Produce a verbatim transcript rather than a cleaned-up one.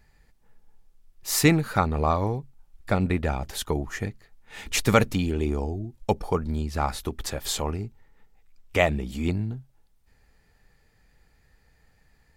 Syn Chan Lao, kandidát zkoušek, čtvrtý Liou, obchodní zástupce v soli, Ken Yin,